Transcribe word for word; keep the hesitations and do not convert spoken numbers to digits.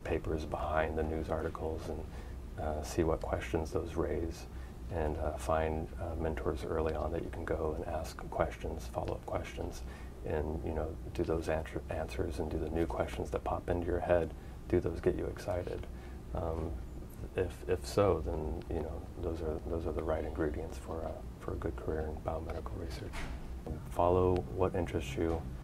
papers behind the news articles and uh, see what questions those raise, and uh, find uh, mentors early on that you can go and ask questions, follow-up questions, and you know, do those answer answers and do the new questions that pop into your head. Do those get you excited? Um, if if so, then you know those are those are the right ingredients for uh, for a good career in biomedical research. Follow what interests you.